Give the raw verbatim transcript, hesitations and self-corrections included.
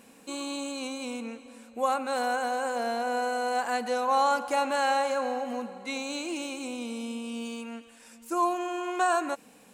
وما أدراك ما يوم الدين ثم ما